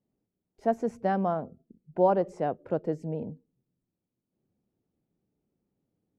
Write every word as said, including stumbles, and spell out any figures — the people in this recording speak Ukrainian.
Ця система бореться проти змін.